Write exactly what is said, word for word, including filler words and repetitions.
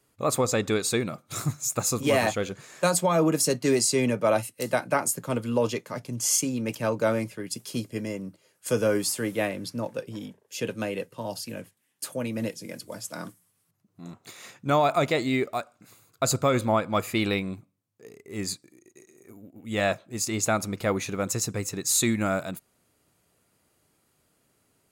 Well, that's why I say do it sooner. That's a yeah, frustration. That's why I would have said do it sooner, but I that that's the kind of logic I can see Mikel going through to keep him in for those three games. Not that he should have made it past, you know, twenty minutes against West Ham. Mm. No, I, I get you. I, I suppose my, my feeling is, yeah, is, is down to Mikel. We should have anticipated it sooner and